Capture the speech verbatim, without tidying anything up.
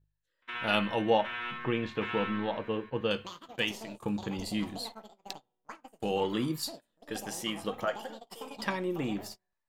um, are what Green Stuff World and a lot of other basing companies use for leaves, because the seeds look like tiny leaves.